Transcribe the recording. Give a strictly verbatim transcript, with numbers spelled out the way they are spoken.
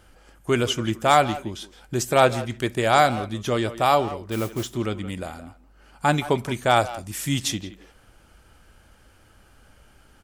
quella sull'Italicus, le stragi di Peteano, di Gioia Tauro, della questura di Milano. Anni complicati, difficili,